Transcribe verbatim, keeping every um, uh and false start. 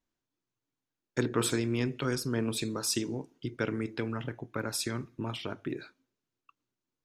El procedimiento es menos invasivo y permite una recuperación más rápida.